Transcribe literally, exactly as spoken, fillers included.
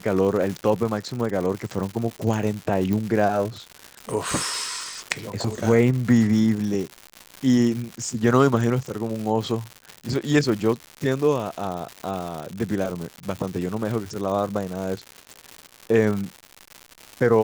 calor, el tope máximo de calor, que fueron como cuarenta y un grados. Uf, qué locura. Eso fue invivible. Y yo no me imagino estar como un oso. Y eso, y eso yo tiendo a, a, a depilarme bastante. Yo no me dejo crecer la barba ni nada de eso. Eh, pero